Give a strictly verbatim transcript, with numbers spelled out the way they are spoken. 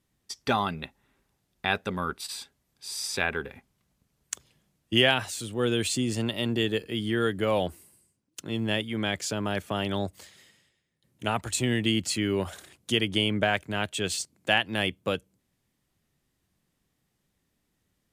It's done at the Mertz Saturday. Yeah, this is where their season ended a year ago in that U M A C semifinal. An opportunity to get a game back, not just that night, but